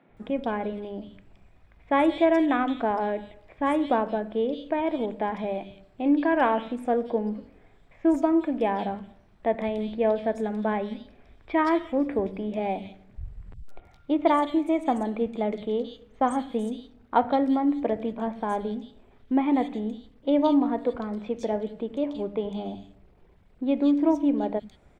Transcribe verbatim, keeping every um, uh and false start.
के बारे में। साई चरण नाम का अर्थ साई बाबा के पैर होता है। इनका राशिफल कुंभ, शुभ अंक ग्यारह तथा इनकी औसत लंबाई चार फुट होती है। इस राशि से संबंधित लड़के साहसी, अक्लमंद, प्रतिभाशाली, मेहनती एवं महत्वाकांक्षी प्रवृत्ति के होते हैं। ये दूसरों की मदद